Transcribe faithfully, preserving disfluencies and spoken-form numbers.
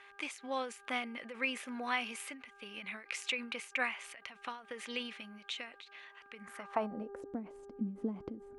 This was, then, the reason why his sympathy in her extreme distress at her father's leaving the church had been so faintly expressed in his letters.